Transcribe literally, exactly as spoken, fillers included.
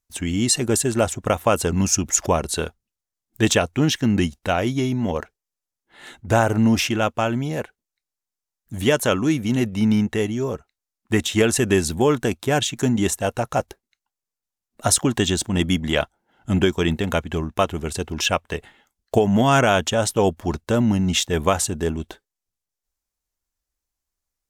viețui se găsesc la suprafață, nu sub scoarță. Deci atunci când îi tai, ei mor. Dar nu și la palmier. Viața lui vine din interior. Deci el se dezvoltă chiar și când este atacat. Ascultă ce spune Biblia în doi Corinteni, capitolul patru, versetul șapte. Comoara aceasta o purtăm în niște vase de lut.